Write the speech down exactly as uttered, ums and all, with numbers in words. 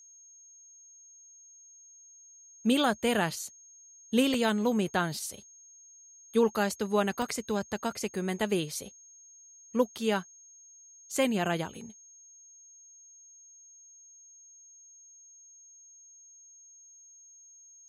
Mila Teräs, Liljan lumitanssi. Julkaistu vuonna kaksituhattakaksikymmentäviisi. Lukija Senja Rajalin.